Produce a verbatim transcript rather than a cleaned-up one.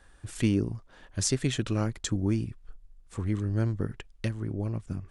feel as if he should like to weep, for he remembered every one of them.